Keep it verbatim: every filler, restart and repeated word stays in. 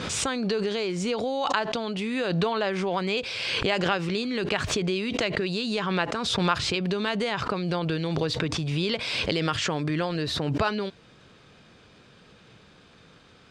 cinq degrés zéro attendus dans la journée. Et à Gravelines, le quartier des Huttes accueillait hier matin son marché hebdomadaire, comme dans de nombreuses petites villes. Et les marchands ambulants ne sont pas non